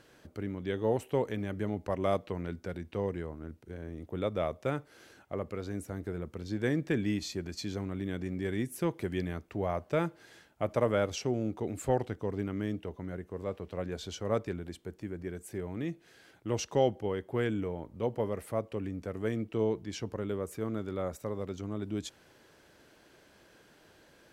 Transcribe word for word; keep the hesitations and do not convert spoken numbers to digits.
primo di agosto, e ne abbiamo parlato nel territorio nel, eh, in quella data, alla presenza anche della Presidente. Lì si è decisa una linea di indirizzo che viene attuata attraverso un, un forte coordinamento, come ha ricordato, tra gli assessorati e le rispettive direzioni. Lo scopo è quello, dopo aver fatto l'intervento di sopraelevazione della strada regionale duecento,